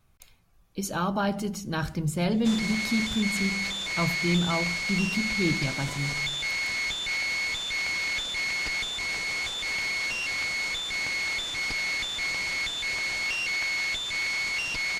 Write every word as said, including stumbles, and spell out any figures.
Es arbeitet nach demselben Wiki-Prinzip, auf dem auch die Wikipedia basiert.